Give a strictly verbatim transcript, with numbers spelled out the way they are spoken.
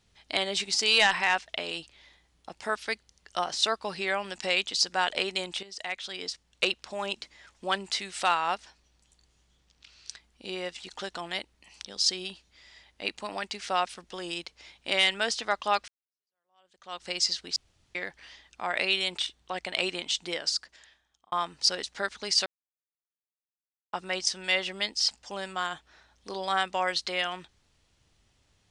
And as you can see, I have a, a perfect uh, circle here on the page. It's about eight inches. Actually, it's eight point one two five. If you click on it, you'll see eight point one two five for bleed. And most of our clog faces, a lot of the clog faces we see here are eight inch, like an eight inch disc. Um, so it's perfectly circular. I've made some measurements, pulling my little line bars down.